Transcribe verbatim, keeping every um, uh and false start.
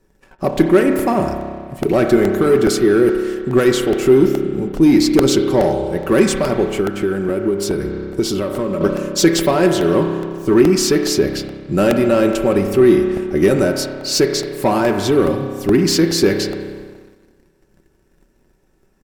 up to grade five. If you'd like to encourage us here at Graceful Truth, well, please give us a call at Grace Bible Church here in Redwood City. This is our phone number, six five zero, three six six, nine nine two three. Again, that's six five zero, three six six,